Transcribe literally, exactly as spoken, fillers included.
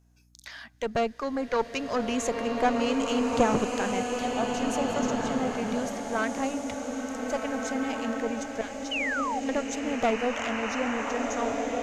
Tobacco में topping और डीसकरिंग का मेन एम क्या होता है? ऑप्शन है, फर्स्ट ऑप्शन है reduce plant height, second option है इनकरेज ब्रांचिंग, थर्ड ऑप्शन है divert energy and nutrient from